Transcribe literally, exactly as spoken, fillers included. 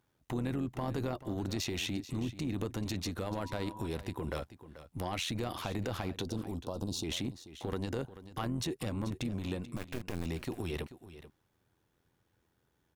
പുനരുൽപാദക ഊർജ്ജശേഷി നൂറ്റി ഇരുപത്തഞ്ച് ജിഗാവാട്ടായി ഉയർത്തിക്കൊണ്ട് വാർഷിക ഹരിത ഹൈഡ്രജൻ ഉൽപാദനശേഷി കുറഞ്ഞത് അഞ്ച് M M T million metric ടണ്ണിലേക്ക് ഉയരും.